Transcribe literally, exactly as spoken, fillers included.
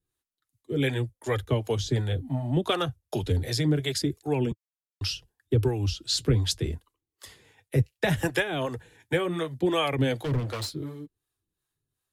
Leningrad Cowboys sinne mukana, kuten esimerkiksi Rolling Stones ja Bruce Springsteen. Että tämä on, ne on puna-armeijan korvan kanssa